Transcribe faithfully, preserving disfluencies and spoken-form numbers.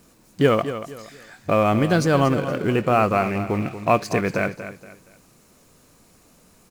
Joo. Joo. Miten siellä on ylipäätään niin kuin aktiviteetti?